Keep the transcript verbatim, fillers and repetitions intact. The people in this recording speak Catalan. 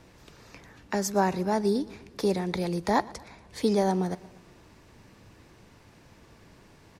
Es va arribar a dir que era en realitat filla de Medea.